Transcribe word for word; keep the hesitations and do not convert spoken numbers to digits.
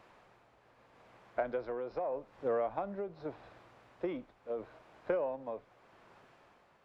And as a result, there are hundreds of feet of film, of